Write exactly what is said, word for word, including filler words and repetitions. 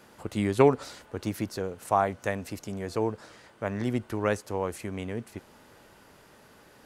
forty years old, but if it's uh, five, ten, fifteen years old, then leave it to rest for a few minutes.